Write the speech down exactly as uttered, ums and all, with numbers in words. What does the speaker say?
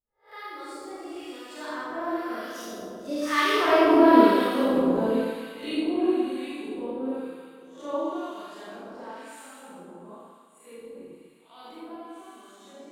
ଯେ ଛାଡ଼ି ପଳାଇଥିବା ଲୋକଙ୍କ ମତରେ ତ୍ରିକୋଣଗିରି ଉପକୂଳରେ ଚଉଦ ହଜାର ଚାରିଶହ ଲୋକ ସେଥିରେ ଅଧିକାଂଶ ମତ୍ସ୍ୟଜୀବୀ।